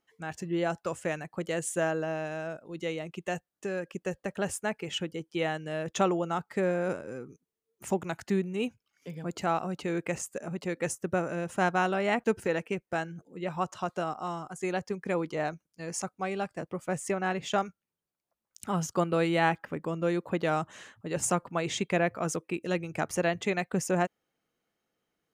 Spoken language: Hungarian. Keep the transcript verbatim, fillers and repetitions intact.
mert hogy ugye attól félnek, hogy ezzel uh, ugye ilyen kitett, kitettek lesznek, és hogy egy ilyen uh, csalónak uh, fognak tűnni, hogyha, hogyha, ők ezt, hogyha ők ezt be, uh, felvállalják. Többféleképpen ugye hathat a, a, az életünkre, ugye szakmailag, tehát professzionálisan. Azt gondolják, vagy gondoljuk, hogy a, hogy a szakmai sikerek azok leginkább szerencsének köszönhetőek,